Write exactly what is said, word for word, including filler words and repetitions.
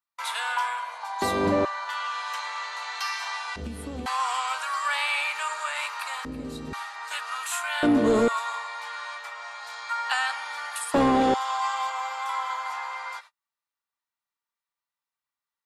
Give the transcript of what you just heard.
Before the rain awakens, it will tremble and fall.